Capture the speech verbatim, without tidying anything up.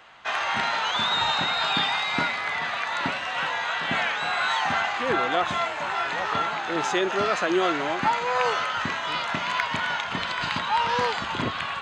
Qué golazo. El centro de Castañol, ¿no?